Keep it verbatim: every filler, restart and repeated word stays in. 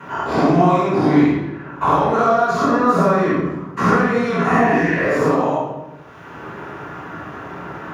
부모인 부인, 건강한 천사님, 프레이 푸에서